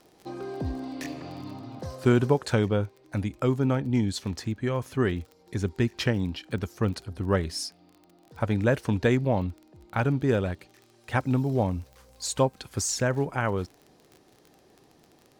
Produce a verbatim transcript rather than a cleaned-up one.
third of October, and the overnight news from T P R three is a big change at the front of the race. Having led from day one, Adam Bialek, cap number one, stopped for several hours